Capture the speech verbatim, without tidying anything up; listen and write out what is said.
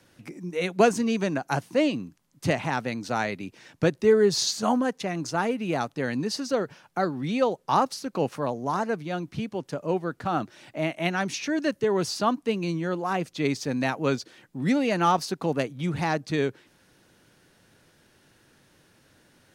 It wasn't even a thing to have anxiety. But there is so much anxiety out there, and this is a, a real obstacle for a lot of young people to overcome. And, and I'm sure that there was something in your life, Jason, that was really an obstacle that you had to